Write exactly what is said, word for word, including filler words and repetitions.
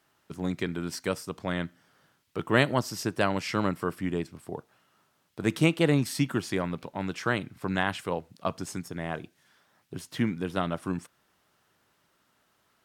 with Lincoln to discuss the plan, but Grant wants to sit down with Sherman for a few days before. But they can't get any secrecy on the on the train from Nashville up to Cincinnati. There's too there's not enough room. For